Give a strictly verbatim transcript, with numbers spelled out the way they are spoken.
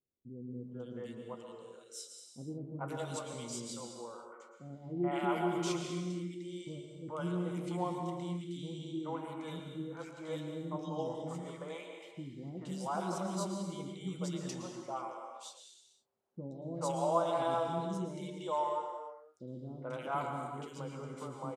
Doing what he does. I think that's what makes it so work. And I wouldn't show you the D V D, but if you want the D V D, you don't need to have to get a loan from your bank. Because Lazarus D V D was like two hundred dollars. So all I have is a D V R that I got from my good friend Mike